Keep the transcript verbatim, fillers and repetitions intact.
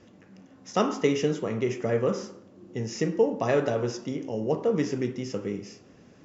some stations will engage drivers in simple biodiversity or water visibility surveys